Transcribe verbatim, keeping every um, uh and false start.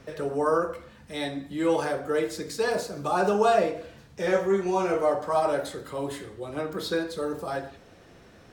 to work, and you'll have great success. And by the way, every one of our products are kosher, one hundred percent certified.